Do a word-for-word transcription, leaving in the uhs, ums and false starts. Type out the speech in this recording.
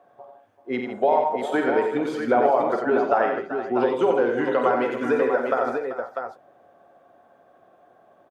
et pouvoir poursuivre avec nous si vous voulez avoir un peu plus d'aide. Aujourd'hui, on a vu comment maîtriser l'interface.